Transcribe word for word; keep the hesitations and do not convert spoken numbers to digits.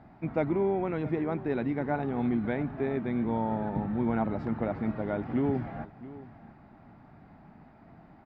Santa Cruz, bueno, yo fui ayudante de la Liga acá el año dos mil veinte, tengo muy buena relación con la gente acá del club.